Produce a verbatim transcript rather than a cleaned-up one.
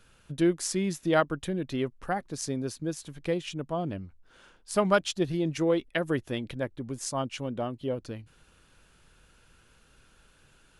Duke seized the opportunity of practicing this mystification upon him. So much did he enjoy everything connected with Sancho and Don Quixote.